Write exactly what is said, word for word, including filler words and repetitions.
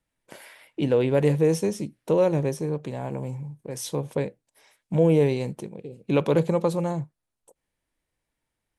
Y lo vi varias veces y todas las veces opinaba lo mismo. Eso fue muy evidente, muy evidente. Y lo peor es que no pasó nada.